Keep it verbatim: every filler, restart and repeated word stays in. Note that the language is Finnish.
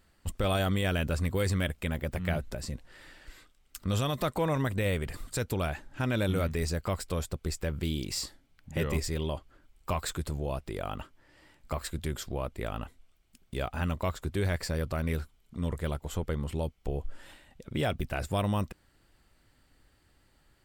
pelaaja mieleen tässä niin kuin esimerkkinä, ketä mm. käyttäisin. No sanotaan Conor McDavid, se tulee. Hänelle lyötiin mm. se kaksitoista pilkku viisi heti Joo. silloin kaksikymmentävuotiaana, kaksikymmentäyksivuotiaana. Ja hän on kaksikymmentäyhdeksän jotain niillä nurkilla, kun sopimus loppuu. Ja vielä pitäisi varmaan